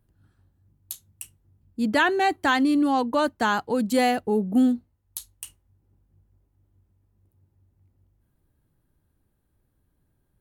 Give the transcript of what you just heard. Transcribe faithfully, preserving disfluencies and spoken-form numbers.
Ìdá mẹ́ta nínú ọgọ́ta ó jẹ́ ogún.